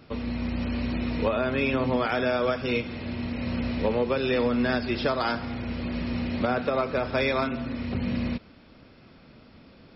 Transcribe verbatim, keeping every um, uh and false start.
وأمينه على وحيه ومبلغ الناس شرعه، ما ترك خيرا